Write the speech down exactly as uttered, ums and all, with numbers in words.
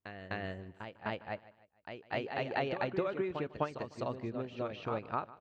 And I I I I I, I, I, I don't agree with your point that Saul Goodman's not showing up.